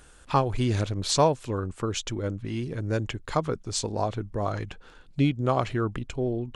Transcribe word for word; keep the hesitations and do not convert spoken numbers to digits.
How he had himself learned first to envy and then to covet this allotted bride need not here be told.